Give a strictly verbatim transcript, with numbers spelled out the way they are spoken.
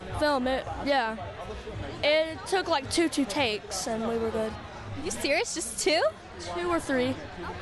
Film it, yeah. It took like two two takes, and we were good. Are you serious? Just two? Two or three.